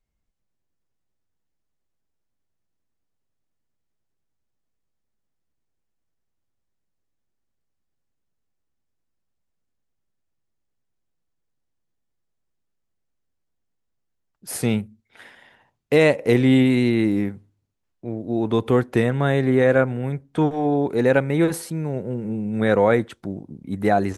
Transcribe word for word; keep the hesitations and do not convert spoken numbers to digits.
Sim. É, ele. O, o doutor Tema, ele era muito. Ele era meio assim um, um- um herói, tipo, idealizado.